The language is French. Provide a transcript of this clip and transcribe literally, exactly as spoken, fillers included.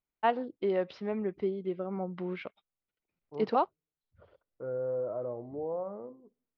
Et heu, puis même le pays, il est vraiment beau, genre. Et OK. toi? Heu, alors moi